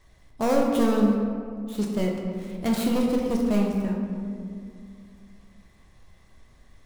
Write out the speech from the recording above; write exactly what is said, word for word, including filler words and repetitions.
"Oh, John," she said, and she lifted his painter.